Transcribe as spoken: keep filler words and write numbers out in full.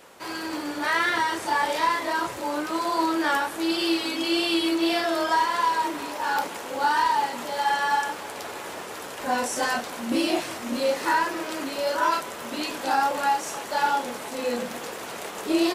Fasabbih bihamdi rabbika wastaghfir.